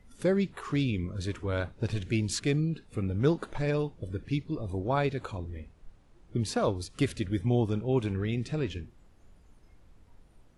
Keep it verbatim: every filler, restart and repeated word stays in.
very cream, as it were, that had been skimmed from the milk pail of the people of a wider colony, themselves gifted with more than ordinary intelligence.